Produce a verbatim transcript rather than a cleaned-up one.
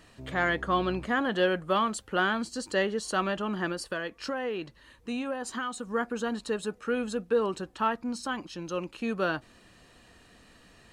CARICOM and Canada advanced plans to stage a summit on hemispheric trade. The U S House of Representatives approves a bill to tighten sanctions on Cuba.